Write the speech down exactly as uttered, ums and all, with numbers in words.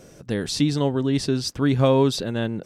their seasonal releases, Three Hoes, and then